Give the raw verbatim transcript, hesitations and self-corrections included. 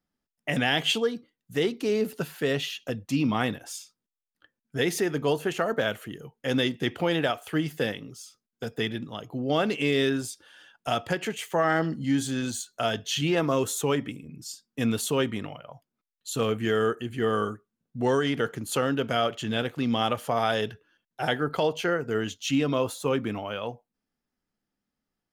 And actually, they gave the fish a D minus. They say the goldfish are bad for you. And they, they pointed out three things that they didn't like. One is uh, Petrich Farm uses uh, G M O soybeans in the soybean oil. So if you're if you're worried or concerned about genetically modified agriculture, there is G M O soybean oil